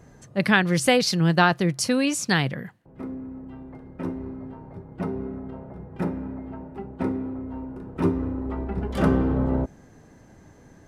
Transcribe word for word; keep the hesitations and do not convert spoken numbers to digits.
A conversation with author Tui Snyder.